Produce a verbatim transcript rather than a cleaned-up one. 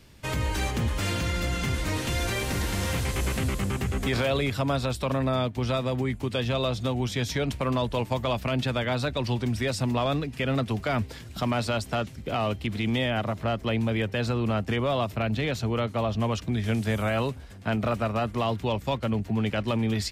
Israel i Hamas es tornen a acusar de boicotejar les negociacions per un alto al foc a la franja de Gaza que els últims dies semblaven que eren a tocar. Hamas ha estat el qui primer ha refredat la immediatesa d'una treva a la franja i assegura que les noves condicions d'Israel han retardat l'alto al foc. En un comunicat, la milícia